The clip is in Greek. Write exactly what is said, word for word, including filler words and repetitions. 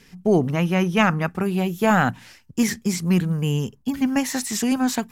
Πού, μια γιαγιά, μια προγιαγιά. Η, η Σμυρνή είναι μέσα στη ζωή μας